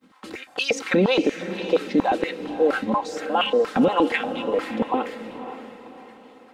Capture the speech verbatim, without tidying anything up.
Iscrivetevi e ci date una grossa mano. A me non cambia questo, ma